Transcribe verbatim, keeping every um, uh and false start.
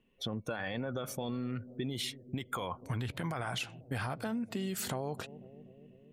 Und der eine davon bin ich, Nico. Und ich bin Balázs. Wir haben die Frau